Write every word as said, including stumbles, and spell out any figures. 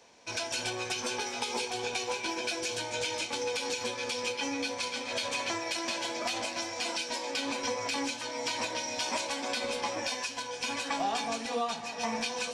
好，好，六啊。